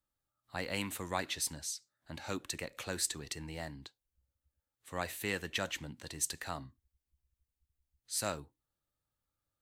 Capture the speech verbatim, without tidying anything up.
I aim for righteousness and hope to get close to it in the end, for I fear the judgment that is to come. So,